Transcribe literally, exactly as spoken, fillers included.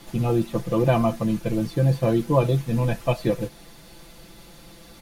sino dicho programa con intervenciones habituales en un espacio reducido.